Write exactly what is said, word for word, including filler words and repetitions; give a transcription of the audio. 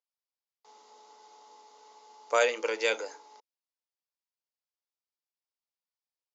парень бродяга